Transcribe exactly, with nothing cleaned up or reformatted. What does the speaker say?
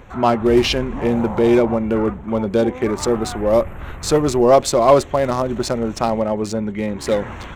migration in the beta when they were when the dedicated servers were up servers were up so I was playing one hundred percent of the time when I was in the game. So